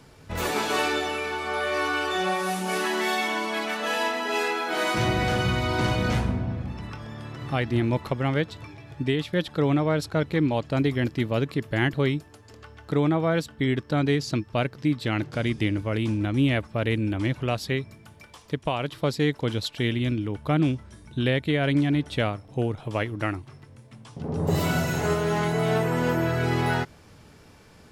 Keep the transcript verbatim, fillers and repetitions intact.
ਅੱਜ ਦੀਆਂ ਮੁੱਖ ਖਬਰਾਂ ਵਿੱਚ ਦੇਸ਼ ਵਿੱਚ ਕਰੋਨਾ ਵਾਇਰਸ ਕਰਕੇ ਮੌਤਾਂ ਦੀ ਗਿਣਤੀ ਵੱਧ ਕੇ ਪੈਂਹਠ ਹੋਈ। ਕਰੋਨਾ ਵਾਇਰਸ ਪੀੜਤਾਂ ਦੇ ਸੰਪਰਕ ਦੀ ਜਾਣਕਾਰੀ ਦੇਣ ਵਾਲੀ ਨਵੀਂ ਐਪ ਬਾਰੇ ਨਵੇਂ ਖੁਲਾਸੇ ਤੇ ਭਾਰਤ 'ਚ ਫਸੇ ਕੁਝ ਆਸਟ੍ਰੇਲੀਅਨ ਲੋਕਾਂ ਨੂੰ ਲੈ ਕੇ ਆ ਰਹੀਆਂ ਨੇ ਚਾਰ ਹੋਰ ਹਵਾਈ ਉਡਾਣਾਂ।